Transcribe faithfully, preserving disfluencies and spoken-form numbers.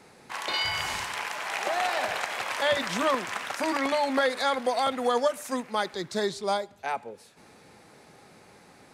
Hey, Drew, Fruit of the Loom made edible underwear. What fruit might they taste like? Apples.